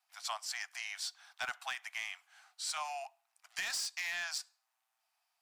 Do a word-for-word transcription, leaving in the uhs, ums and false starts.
that's on Sea of Thieves that have played the game. So this is